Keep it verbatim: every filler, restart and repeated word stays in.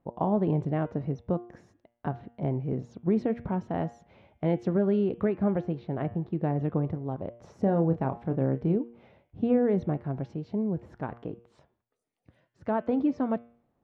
all the ins and outs of his books of, and his research process. And it's a really great conversation. I think you guys are going to love it. So without further ado, here is my conversation with Scott Gates. Scott, thank you so much